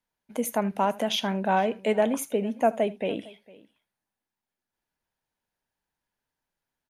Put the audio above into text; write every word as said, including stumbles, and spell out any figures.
stampate a Shanghai e da lì spedite a Taipei.